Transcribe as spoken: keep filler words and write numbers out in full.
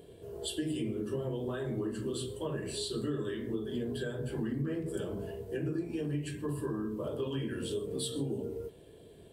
Speaking the tribal language was punished severely with the intent to remake them into the image preferred by the leaders of the school.